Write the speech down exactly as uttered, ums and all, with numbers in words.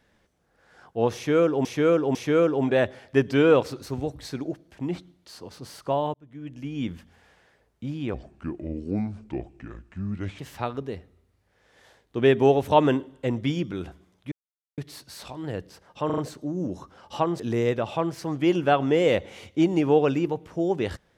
Og selv om, selv om, selv om det, det dør, så, så vokser det opp nytt, og så skaper Gud liv i dere og rundt dere. Gud er ikke ferdig. Da vi båret fram en, en Bibel, Guds sannhet, hans ord, hans leder, han som vil være med inn i våre liv og påvirke.